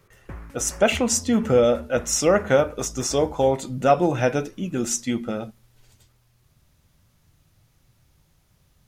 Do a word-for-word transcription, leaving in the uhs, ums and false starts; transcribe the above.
A special stupa at Sirkap is the so-called double-headed eagle stupa.